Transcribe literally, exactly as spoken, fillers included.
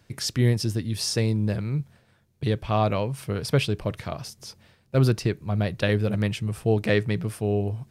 experiences that you've seen them be a part of, for especially podcasts. That was a tip my mate Dave that I mentioned before gave me before